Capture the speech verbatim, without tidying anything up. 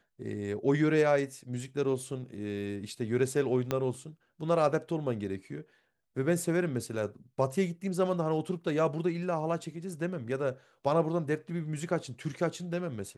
E, o yöreye ait müzikler olsun, e, işte yöresel oyunlar olsun. Bunlara adapte olman gerekiyor. Ve ben severim mesela. Batı'ya gittiğim zaman da hani oturup da ya burada illa halay çekeceğiz demem. Ya da bana buradan dertli bir müzik açın, türkü açın demem mesela.